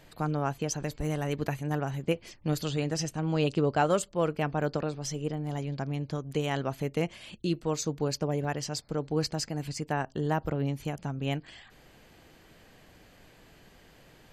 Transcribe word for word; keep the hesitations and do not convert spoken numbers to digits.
Cuando hacía esa despedida de la Diputación de Albacete, nuestros oyentes están muy equivocados porque Amparo Torres va a seguir en el Ayuntamiento de Albacete y, por supuesto, va a llevar esas propuestas que necesita la provincia también